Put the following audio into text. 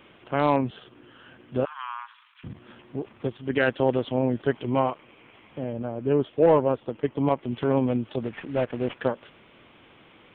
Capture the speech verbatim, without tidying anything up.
pounds. That's what the guy told us when we picked him up. And uh, there was four of us that picked him up and threw him into the back of this truck.